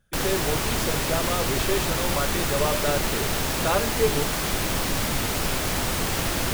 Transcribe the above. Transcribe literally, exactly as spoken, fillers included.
તે મોટી સંખ્યામાં વિશેષણો માટે જવાબદાર છે કારણ કે